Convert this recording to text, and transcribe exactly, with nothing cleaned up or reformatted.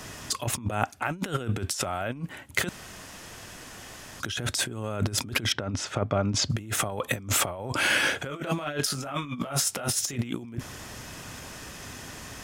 offenbar andere bezahlen. Chris, Geschäftsführer des Mittelstandsverbands B V M V. Hören wir doch mal zusammen, was das C D U mit